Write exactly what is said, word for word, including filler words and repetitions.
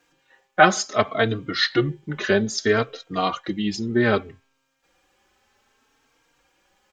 erst ab einem bestimmten Grenzwert nachgewiesen werden.